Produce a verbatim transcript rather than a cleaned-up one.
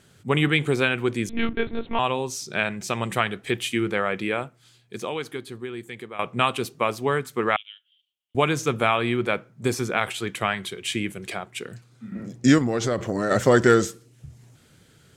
When you're being presented with these new business models and someone trying to pitch you their idea, it's always good to really think about not just buzzwords, but rather what is the value that this is actually trying to achieve and capture. Even more to that point, I feel like there's